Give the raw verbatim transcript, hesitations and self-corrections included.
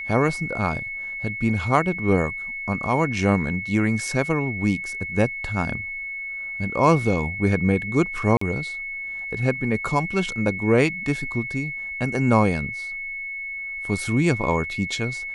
Harris and I had been hard at work on our German during several weeks at that time, and although we had made good progress, it had been accomplished under great difficulty and annoyance, for three of our teachers